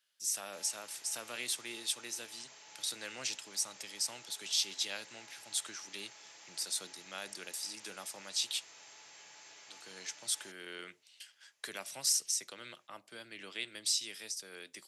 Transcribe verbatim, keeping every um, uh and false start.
Ça ça ça a varié sur les sur les avis. Personnellement, j'ai trouvé ça intéressant parce que j'ai directement pu prendre ce que je voulais, que ça soit des maths, de la physique, de l'informatique. Donc heu, je pense que que la France s'est quand même un peu améliorée, même s'il reste, heu, des